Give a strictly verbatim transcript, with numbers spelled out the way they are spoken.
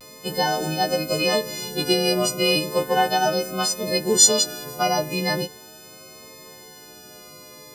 esta unidad territorial y que debemos de incorporar cada vez más recursos para dinamizar